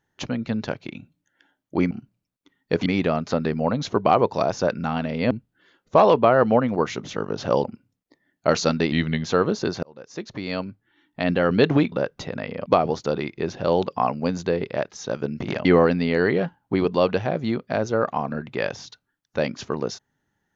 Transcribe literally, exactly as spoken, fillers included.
Richmond, Kentucky. We if you meet on Sunday mornings for Bible class at nine a m, followed by our morning worship service held. Our Sunday evening service is held at six p m, and our midweek at ten a m Bible study is held on Wednesday at seven p m If you are in the area, we would love to have you as our honored guest. Thanks for listening.